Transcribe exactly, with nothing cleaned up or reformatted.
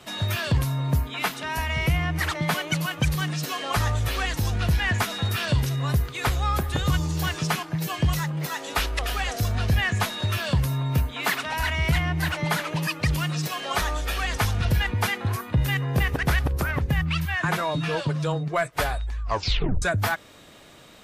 I know I'm dope, but don't wet that. I'll set back.